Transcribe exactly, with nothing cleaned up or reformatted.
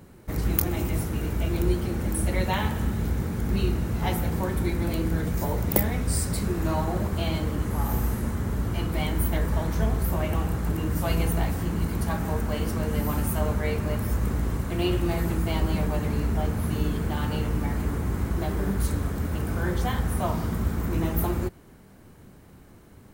Overnight disability thing, and we can consider that. We, as the courts, we really encourage both parents to know and um, advance their cultural. So I don't, I mean, so I guess that you, you can talk both ways, whether they want to celebrate with their Native American family or whether you'd like the non-Native American member to encourage that. So, I mean, that's something.